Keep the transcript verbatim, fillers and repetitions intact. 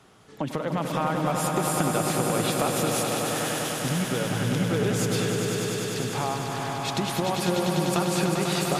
Und ich wollte euch mal fragen, was ist denn das für euch? Was ist Liebe? Liebe ist, so ein paar Stichworte, ein Satz für mich,